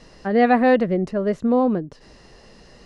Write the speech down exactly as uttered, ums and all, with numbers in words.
I never heard of him till this moment.